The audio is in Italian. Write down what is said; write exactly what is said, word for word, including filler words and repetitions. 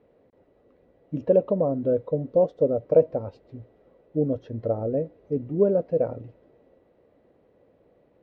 Il telecomando è composto da tre tasti, uno centrale e due laterali.